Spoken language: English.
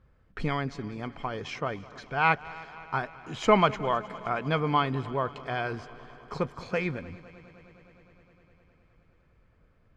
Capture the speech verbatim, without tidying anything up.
appearance in The Empire Strikes Back. Uh, so much work, uh, never mind his work as Cliff Clavin